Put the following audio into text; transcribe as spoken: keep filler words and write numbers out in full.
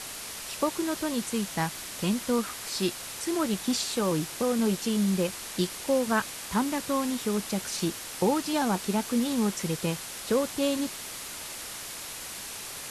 帰国の途についた遣唐副使、津守吉祥一党の一員で、一行が丹羅島に漂着し、王子屋は吉楽人を連れて、朝廷に